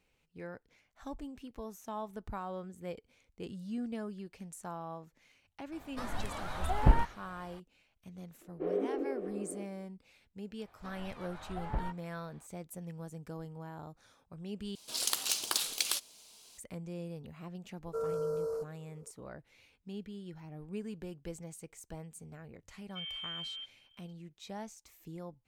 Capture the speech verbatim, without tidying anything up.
You're helping people solve the problems that, that you know you can solve. Everything's just like this big high. And then for whatever reason, maybe a client wrote you an email and said something wasn't going well, or maybe ended and you're having trouble finding new clients, or maybe you had a really big business expense and now you're tight on cash and you just feel